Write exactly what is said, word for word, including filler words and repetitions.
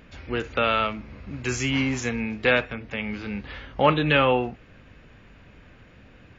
with um, disease and death and things, and I wanted to know